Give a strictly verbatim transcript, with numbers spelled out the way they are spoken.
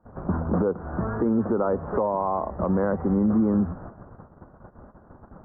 the things that I saw American Indians